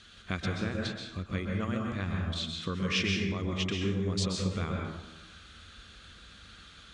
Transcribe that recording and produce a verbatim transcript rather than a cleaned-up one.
Out of that, I paid nine pounds for a machine by which to wheel myself about.